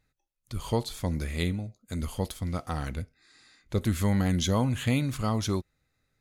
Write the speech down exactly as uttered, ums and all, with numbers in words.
de God van de hemel en de God van de aarde, dat u voor mijn zoon geen vrouw zult